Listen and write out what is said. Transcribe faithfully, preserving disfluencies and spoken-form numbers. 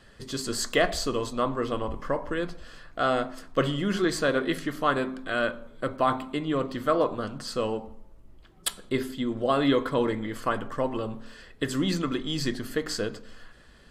It's just a sketch, so those numbers are not appropriate. Uh, but you usually say that if you find a, a, a bug in your development, so if you, while you're coding, you find a problem, it's reasonably easy to fix it.